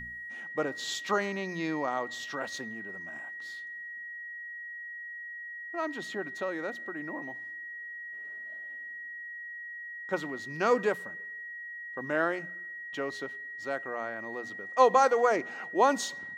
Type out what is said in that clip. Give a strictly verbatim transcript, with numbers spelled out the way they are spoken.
but it's straining you out, stressing you to the max. And I'm just here to tell you that's pretty normal. Because it was no different for Mary, Joseph, Zechariah, and Elizabeth. Oh, by the way, once